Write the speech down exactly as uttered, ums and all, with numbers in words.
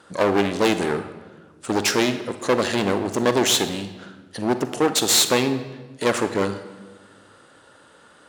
already lay there, for the trade of Cartagena with the mother city and with the ports of Spain, Africa,